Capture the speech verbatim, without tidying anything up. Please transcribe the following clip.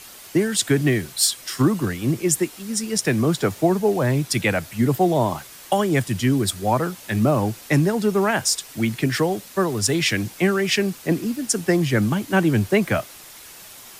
There's good news. TruGreen is the easiest and most affordable way to get a beautiful lawn. All you have to do is water and mow, and they'll do the rest. Weed control, fertilization, aeration, and even some things you might not even think of.